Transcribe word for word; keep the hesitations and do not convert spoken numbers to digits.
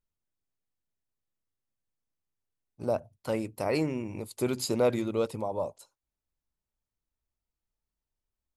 لا، طيب تعالي نفترض سيناريو دلوقتي مع بعض.